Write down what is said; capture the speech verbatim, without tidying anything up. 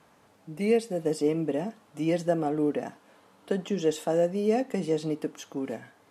Dies de desembre, dies de malura; tot just es fa de dia que ja és nit obscura.